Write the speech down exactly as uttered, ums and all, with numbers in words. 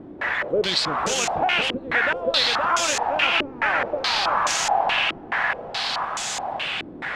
Livingston. Iguodala, Iguodala.